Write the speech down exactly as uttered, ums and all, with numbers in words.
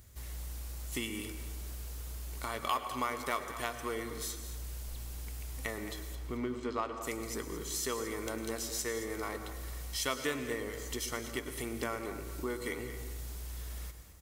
The I've optimized out the pathways and removed a lot of things that were silly and unnecessary, and I'd shoved in there just trying to get the thing done and working.